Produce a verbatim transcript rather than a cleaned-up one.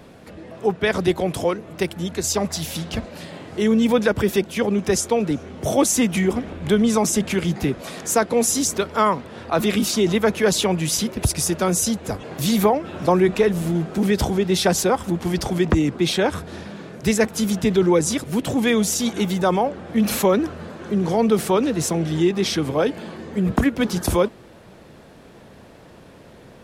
opère des contrôles techniques, scientifiques. Et au niveau de la préfecture, nous testons des procédures de mise en sécurité. Ça consiste, un, à vérifier l'évacuation du site, puisque c'est un site vivant dans lequel vous pouvez trouver des chasseurs, vous pouvez trouver des pêcheurs, des activités de loisirs. Vous trouvez aussi, évidemment, une faune, une grande faune, des sangliers, des chevreuils, une plus petite faune.